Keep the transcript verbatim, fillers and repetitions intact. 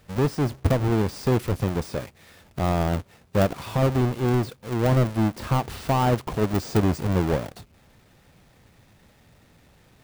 this is probably a safer thing to say. Uh, that Harbin is one of the top five coldest cities in the world.